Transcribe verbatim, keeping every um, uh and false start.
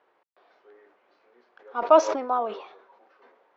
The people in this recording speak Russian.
опасный малый